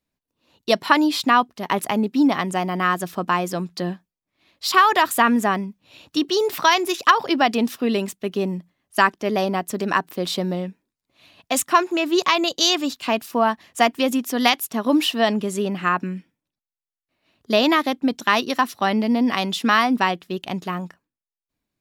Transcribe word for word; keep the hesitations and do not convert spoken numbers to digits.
Ihr Pony schnaubte, als eine Biene an seiner Nase vorbeisummte. »Schau doch, Samson, die Bienen freuen sich auch über den Frühlingsbeginn«, sagte Lena zu dem Apfelschimmel. »Es kommt mir wie eine Ewigkeit vor, seit wir sie zuletzt herumschwirren gesehen haben.« Lena ritt mit drei ihrer Freundinnen einen schmalen Waldweg entlang.